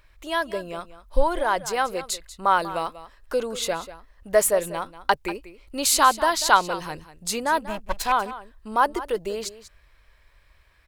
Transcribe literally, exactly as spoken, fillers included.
ਕੀਤੀਆਂ ਗਈਆਂ ਹੋਰ ਰਾਜਾਂ ਵਿੱਚ ਮਾਲਵਾ, ਕਰੂਸ਼ਾ, ਦਸਰਨਾ ਅਤੇ ਨਿਸ਼ਾਦਾ ਸ਼ਾਮਲ ਹਨ, ਜਿਨ੍ਹਾਂ ਦੀ ਪਛਾਣ ਮੱਧ ਪ੍ਰਦੇਸ਼